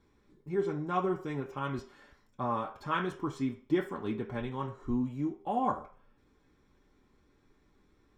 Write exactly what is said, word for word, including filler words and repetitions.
Here's another thing that time is, uh, time is perceived differently depending on who you are.